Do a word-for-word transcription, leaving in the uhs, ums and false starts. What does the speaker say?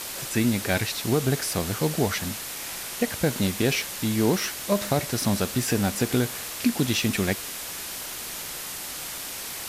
tradycyjnie garść webleksowych ogłoszeń. Jak pewnie wiesz, już otwarte są zapisy na cykl kilkudziesięciu lekcji